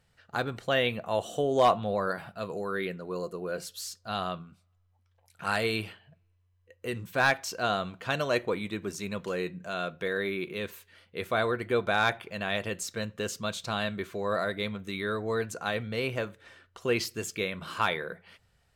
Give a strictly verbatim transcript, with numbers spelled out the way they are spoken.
I've been playing a whole lot more of Ori and the Will of the Wisps. Um, I, in fact, um, kind of like what you did with Xenoblade, uh, Barry, if if I were to go back and I had, had spent this much time before our Game of the Year awards, I may have placed this game higher.